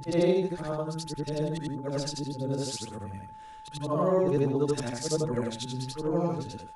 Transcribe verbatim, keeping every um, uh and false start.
Today the commons pretend to be rested in the list for him. Tomorrow they will tax the branches prerogative.